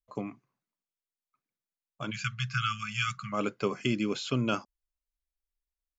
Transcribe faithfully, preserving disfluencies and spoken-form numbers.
أن يثبتنا وإياكم على التوحيد والسنة